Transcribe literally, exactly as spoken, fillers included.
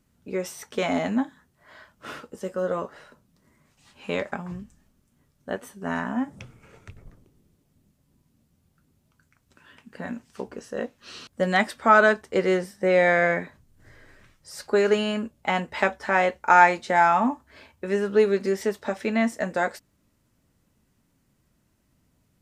your skin. It's like a little hair. Um, that's that. I couldn't focus it. The next product, it is their Squalene and Peptide Eye Gel. It visibly reduces puffiness and dark.